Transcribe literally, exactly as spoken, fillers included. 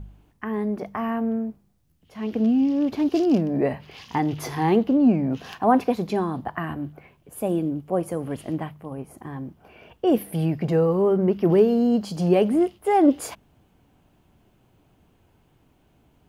and um, Tankanoo, Tankanoo, and Tankanoo. I want to get a job um, saying voiceovers in that voice. Um, if you could all make your way to the exit and